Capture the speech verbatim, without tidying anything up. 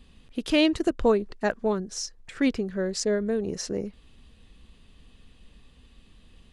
He came to the point at once, treating her ceremoniously.